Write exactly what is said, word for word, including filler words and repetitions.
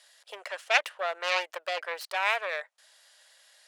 King Cophetua married the beggar's daughter.